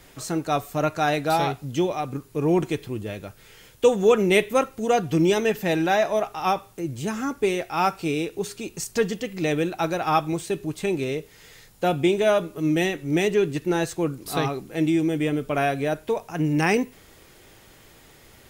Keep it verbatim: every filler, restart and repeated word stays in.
Percent का फर्क आएगा जो अब रोड के थ्रू जाएगा। तो वो नेटवर्क पूरा दुनिया में फैल रहा है और आप यहाँ पे आके उसकी स्ट्रेटेजिक लेवल अगर आप मुझसे पूछेंगे तब बींगा मैं मैं जो जितना इसको एनडीयू में भी हमें पढ़ाया गया तो नाइन